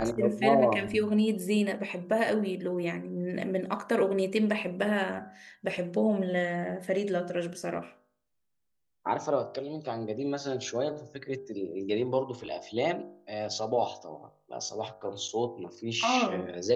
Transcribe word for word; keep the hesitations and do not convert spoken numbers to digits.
يعني الفيلم كان اه. فيه أغنية زينة بحبها قوي له، يعني من, من أكتر أغنيتين بحبها بحبهم لفريد الأطرش بصراحة. عارفه، لو اتكلمت عن قديم مثلا شويه، في فكره ال- القديم برضو في الافلام، آه صباح طبعا. لا، صباح كان صوت مفيش اه، آه زي